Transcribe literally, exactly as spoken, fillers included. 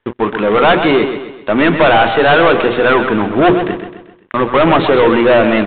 porque la verdad que también para hacer algo hay que hacer algo que nos guste, no lo podemos hacer obligadamente.